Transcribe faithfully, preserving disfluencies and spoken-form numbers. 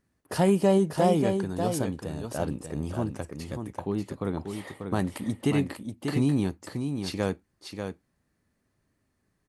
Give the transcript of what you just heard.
海外大学の良さみたいなのってあるんですか？日本と違ってこういうところが、まあ、行ってる国によって違う、違う。